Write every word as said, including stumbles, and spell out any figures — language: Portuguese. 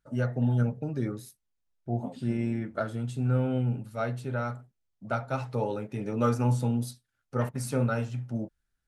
e a comunhão com Deus, porque a gente não vai tirar da cartola, entendeu? Nós não somos profissionais de público.